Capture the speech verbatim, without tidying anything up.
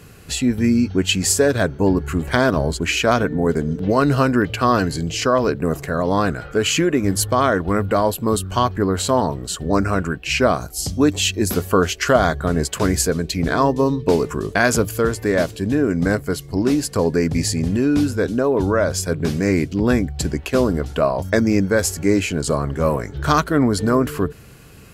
S U V, which he said had bulletproof panels, was shot at more than one hundred times in Charlotte, North Carolina. The shooting inspired one of Dolph's most popular songs, one hundred shots, which is the first track on his twenty seventeen album, Bulletproof. As of Thursday afternoon, Memphis police told A B C News that no arrests had been made linked to the killing of Dolph, and the investigation is ongoing. Cochran was known for